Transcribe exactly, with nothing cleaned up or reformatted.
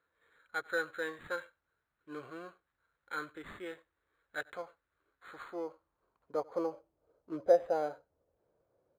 apremprensa, nuhu, ampesie, eto, fufuo, dokono, mpesa.